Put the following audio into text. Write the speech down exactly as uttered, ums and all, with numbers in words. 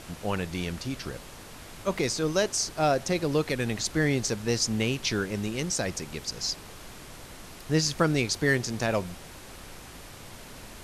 on a D M T trip. Okay, so let's uh, take a look at an experience of this nature and the insights it gives us. This is from the experience entitled